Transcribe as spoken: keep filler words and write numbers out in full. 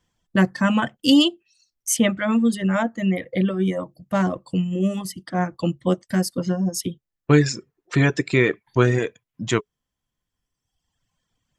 la cama y siempre me funcionaba tener el oído ocupado con música, con podcast, cosas así. Pues, fíjate que, pues, yo